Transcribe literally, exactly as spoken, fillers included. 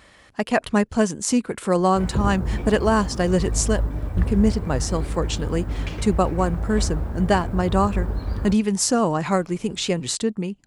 I kept my pleasant secret for a long time, but at last I let it slip, and committed myself, fortunately, to but one person, and that my daughter. And even so, I hardly think she understood me.